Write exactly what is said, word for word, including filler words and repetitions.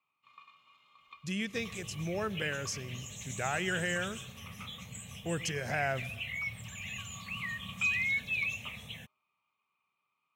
Do you think it's more embarrassing to dye your hair or to have